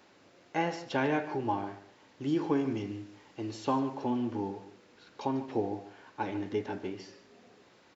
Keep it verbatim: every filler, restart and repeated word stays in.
S Jayakumar Lee Huei Min and Song Koon Poh are in the database